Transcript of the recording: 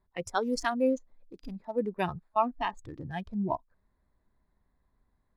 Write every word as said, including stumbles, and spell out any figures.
I tell you, Saunders, it can cover the ground far faster than I can walk."